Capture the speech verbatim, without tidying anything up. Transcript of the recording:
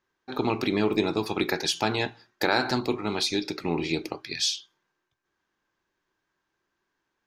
Com el primer ordinador fabricat a Espanya creat amb programació i tecnologia pròpies.